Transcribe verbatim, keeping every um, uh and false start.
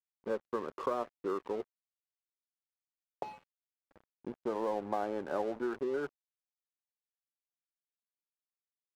That's from a crop circle. It's a little Mayan elder here.